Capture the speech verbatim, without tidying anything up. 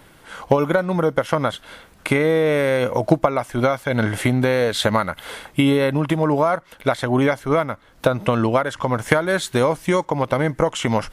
o el gran número de personas que ocupan la ciudad en el fin de semana. Y en último lugar, la seguridad ciudadana, tanto en lugares comerciales, de ocio, como también próximos